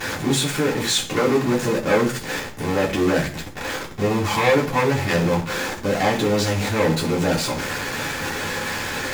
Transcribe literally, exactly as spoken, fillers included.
Lucifer exploded with an oath and leapt erect, leaning hard upon the handle that acted as a helm to the vessel.